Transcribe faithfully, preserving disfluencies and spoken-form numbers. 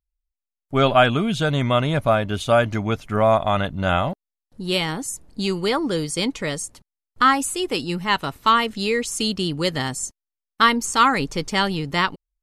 Will I lose any money if I decide to withdraw on it now? Yes, you will lose interest. I see that you have a five-year C D with us. I'm sorry to tell you that